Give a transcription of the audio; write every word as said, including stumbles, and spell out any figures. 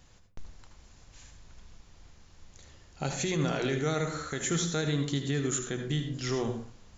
афина олигарх хочу старенький дедушка бить джо